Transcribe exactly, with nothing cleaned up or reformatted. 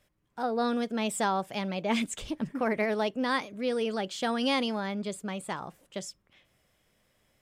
alone with myself and my dad's camcorder, like not really like showing anyone, just myself, just